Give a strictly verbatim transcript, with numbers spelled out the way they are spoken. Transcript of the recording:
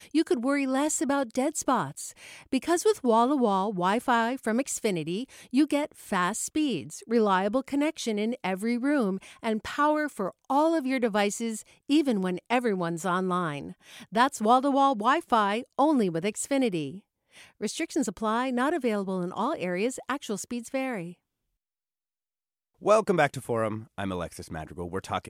you could worry less about dead spots. Because with wall-to-wall Wi-Fi from Xfinity, you get fast speeds, reliable connection in every room, and power for all of your devices, even when everyone's online. That's wall-to-wall Wi-Fi only with Xfinity. Restrictions apply, not available in all areas. Actual speeds vary. Welcome back to Forum. I'm Alexis Madrigal. We're talking